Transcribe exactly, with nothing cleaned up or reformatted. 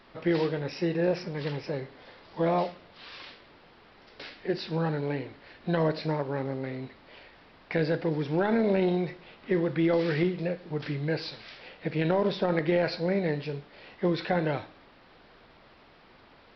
People are going to see this and they're going to say, well, it's running lean. No, it's not running lean. Because if it was running lean, it would be overheating, it would be missing. If you noticed on the gasoline engine, it was kind of